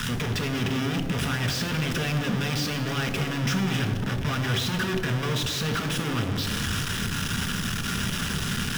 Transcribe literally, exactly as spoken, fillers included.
He continued he, if I have said anything that may seem like an intrusion upon your secret and most sacred feelings.